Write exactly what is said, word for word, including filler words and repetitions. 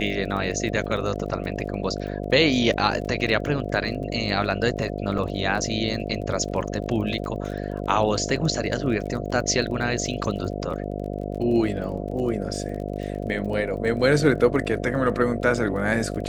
Sí, no, yo estoy de acuerdo totalmente con vos. Ve, y ah, te quería preguntar, en, eh, hablando de tecnología así en, en transporte público, ¿a vos te gustaría subirte a un taxi alguna vez sin conductor? Uy, no, uy, no sé. Me muero, me muero sobre todo porque ahorita que me lo preguntas, alguna vez escuché